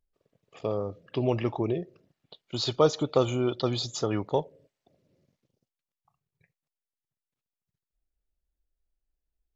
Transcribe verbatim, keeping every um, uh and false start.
Enfin, tout le monde le connaît. Je sais pas, est-ce que t'as vu, t'as vu cette série ou pas?